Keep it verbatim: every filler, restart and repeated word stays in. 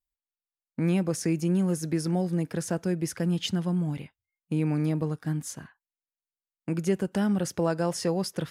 Небо соединилось с безмолвной красотой бесконечного моря, и ему не было конца. Где-то там располагался остров